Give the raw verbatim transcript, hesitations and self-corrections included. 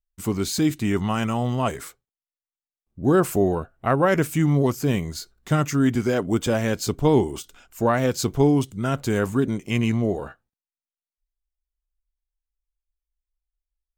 for the safety of mine own life. Wherefore, I write a few more things, contrary to that which I had supposed, for I had supposed not to have written any more.